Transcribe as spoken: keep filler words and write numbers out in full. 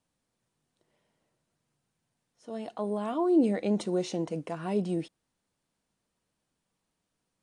So allowing your intuition to guide you